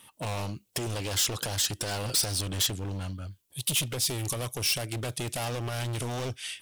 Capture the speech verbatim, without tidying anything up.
a tényleges lakáshitel szerződési volumenben. Egy kicsit beszéljünk a lakossági betétállományról.